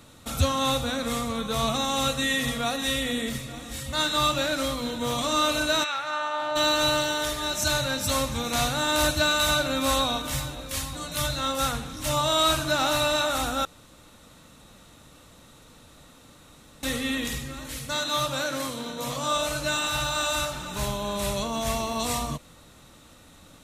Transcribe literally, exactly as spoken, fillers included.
تو برو دادی ولی من آبرو بردم سر سفره در با نون و نمک خوردم من آبرو